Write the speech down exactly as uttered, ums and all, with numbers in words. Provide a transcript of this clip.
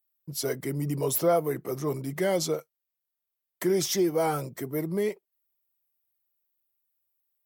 che mi dimostrava il padrone di casa, cresceva anche per me